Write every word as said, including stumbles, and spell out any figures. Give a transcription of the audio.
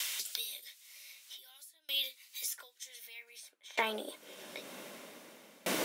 is big. He also made his sculptures very shiny.